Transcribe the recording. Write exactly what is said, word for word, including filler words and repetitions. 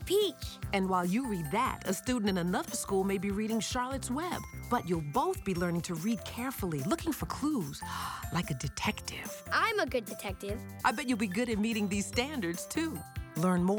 Peach. And while you read that, a student in another school may be reading Charlotte's Web. But you'll both be learning to read carefully, looking for clues, like a detective. I'm a good detective. I bet you'll be good at meeting these standards, too. Learn more.